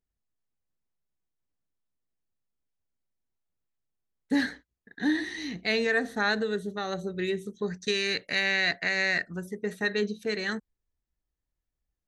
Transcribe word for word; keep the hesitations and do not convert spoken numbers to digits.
É engraçado você falar sobre isso porque é, é, você percebe a diferença